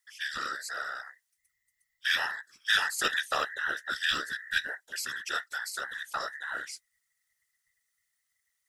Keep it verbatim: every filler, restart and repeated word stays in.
He was, uh, yeah, yeah, seventy-five dollars, but he was a nigger percentage of that seventy-five dollars.